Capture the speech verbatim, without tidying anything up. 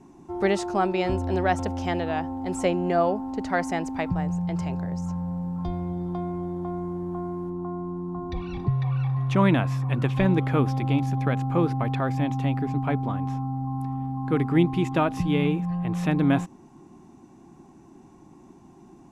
British Columbians and the rest of Canada and say no to tar sands pipelines and tankers. Join us and defend the coast against the threats posed by tar sands tankers and pipelines. Go to greenpeace dot c a and send a message.